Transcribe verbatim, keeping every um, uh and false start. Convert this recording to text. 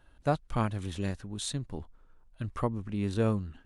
That part of his letter was simple, and probably his own.